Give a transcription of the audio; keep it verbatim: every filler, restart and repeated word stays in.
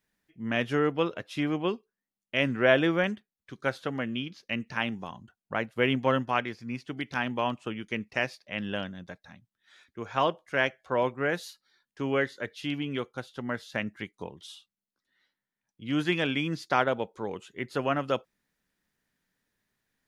measurable, achievable, and relevant to customer needs and time bound, right? Very important part is it needs to be time bound so you can test and learn at that time to help track progress towards achieving your customer centric goals. Using a lean startup approach, it's a, one of the